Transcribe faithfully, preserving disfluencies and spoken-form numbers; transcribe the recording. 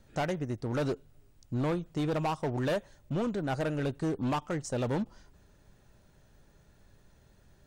தடை விதித்துள்ளது. நோய் தீவிரமாக உள்ள மூன்று நகரங்களுக்கு மக்கள் செல்லவும்